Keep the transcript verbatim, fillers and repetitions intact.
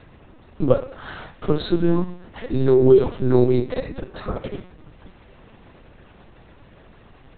but Percival had no way of knowing at the time.